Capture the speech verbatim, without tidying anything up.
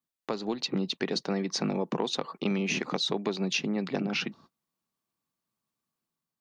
Позвольте мне теперь остановиться на вопросах, имеющих особое значение для нашей